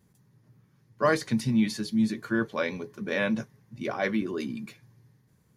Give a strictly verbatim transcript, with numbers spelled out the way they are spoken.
Bryce continues his music career playing with the band The Ivy League.